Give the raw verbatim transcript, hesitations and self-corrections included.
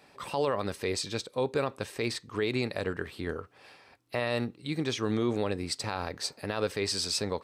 color on the face is just open up the face gradient editor here. And you can just remove one of these tags. And now the face is a single